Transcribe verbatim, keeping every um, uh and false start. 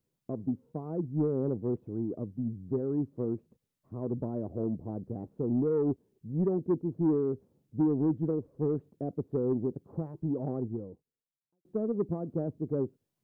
of the five-year anniversary of the very first How to Buy a Home podcast. So no, you don't get to hear the original first episode with crappy audio. I started the podcast because